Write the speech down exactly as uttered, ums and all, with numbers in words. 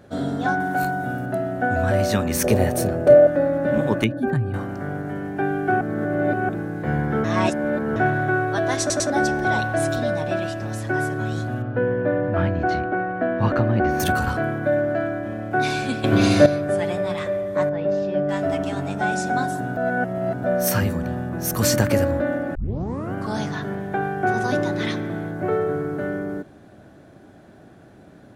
いいよ。お前以上に好きなやつなんてもうできないよ。はい。私と同じくらい好きになれる人を探せばいい。毎日お墓参りするから。それならあといっしゅうかんだけお願いします。最後に少しだけでも声が届いたなら。